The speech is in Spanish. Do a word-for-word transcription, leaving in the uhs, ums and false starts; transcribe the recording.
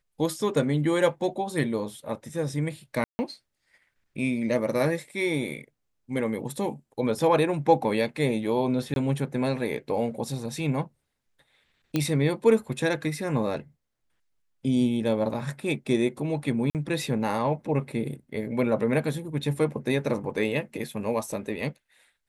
Justo también yo era pocos de los artistas así mexicanos y la verdad es que, bueno, mi gusto comenzó a variar un poco, ya que yo no he sido mucho tema del reggaetón, cosas así, ¿no? Y se me dio por escuchar a Cristian Nodal. Y la verdad es que quedé como que muy impresionado porque, eh, bueno, la primera canción que escuché fue Botella tras Botella, que sonó bastante bien.